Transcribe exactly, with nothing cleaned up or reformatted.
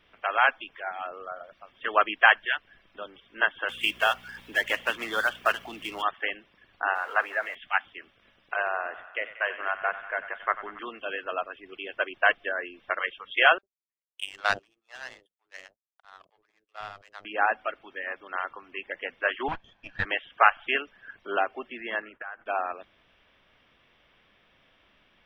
d'edat i que el, el seu habitatge doncs, necessita d'aquestes millores per continuar fent eh, la vida més fàcil. Eh, aquesta és una tasca que es fa conjunta des de les regidories d'habitatge i serveis socials i la línia és poder uh, obrir-la ben aviat per poder donar, com dic, aquests ajuts i fer més fàcil la quotidianitat de les